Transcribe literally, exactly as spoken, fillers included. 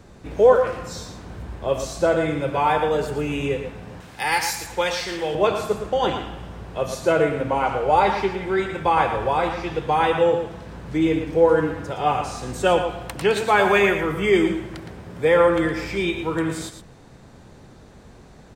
Importance of studying the Bible as we ask the question, well, what's the point of studying the Bible? Why should we read the Bible? Why should the Bible be important to us? And so, just by way of review, there on your sheet, we're going to